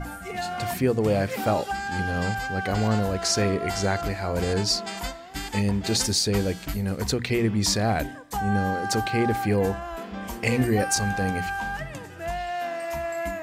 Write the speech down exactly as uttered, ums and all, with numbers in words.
to feel the way I felt, you know, like I want to like say exactly how it is, and just to say like, you know, it's okay to be sad, you know, it's okay to feel angry at something if